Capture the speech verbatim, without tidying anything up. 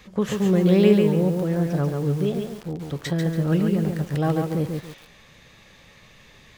Ακούσουμε λίγο από ένα τραγούδι που το ξέρετε όλοι για να καταλάβετε